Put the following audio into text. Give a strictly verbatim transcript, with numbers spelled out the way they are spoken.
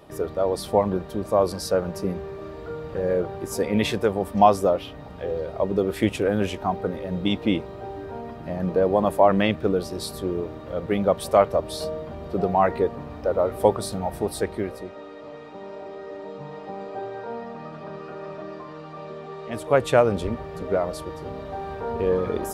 That was formed in two thousand seventeen. Uh, it's an initiative of Masdar, uh, Abu Dhabi Future Energy Company, and B P. And uh, one of our main pillars is to uh, bring up startups to the market that are focusing on food security. And it's quite challenging, to be honest with you. Uh, it's